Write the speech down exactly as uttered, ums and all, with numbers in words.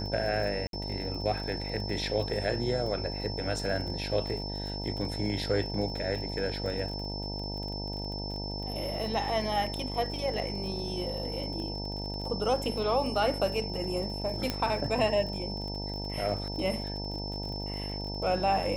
بقى البحر تحب الشواطئ هادية ولا تحب مثلا الشاطئ يكون فيه شوية موج عالي كده شوية؟ آه، لا انا اكيد هادية لاني آه، يعني قدراتي في العوم ضعيفة جدا يعني، فاكيد هحبها هادية اه يعني. ولا